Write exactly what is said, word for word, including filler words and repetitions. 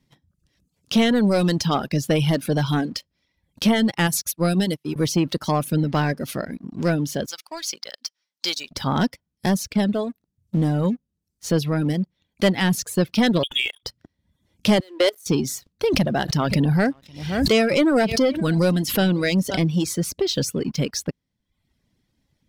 Ken and Roman talk as they head for the hunt. Ken asks Roman if he received a call from the biographer. Rome says, of course he did. Did you talk? asks Kendall. No, says Roman, then asks if Kendall did. Ken admits he's thinking about talking to her. They are interrupted when Roman's phone rings and he suspiciously takes the